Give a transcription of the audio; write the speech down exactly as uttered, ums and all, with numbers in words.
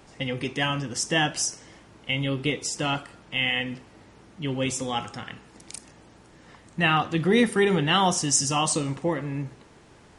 and you'll get down to the steps, and you'll get stuck, and you'll waste a lot of time. Now, degree of freedom analysis is also important